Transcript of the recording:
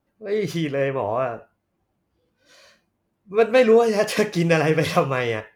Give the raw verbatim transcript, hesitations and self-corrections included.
ไม่มีเลยหมออะ มันไม่รู้ว่า จะ จะกินอะไรไปทำไมอะ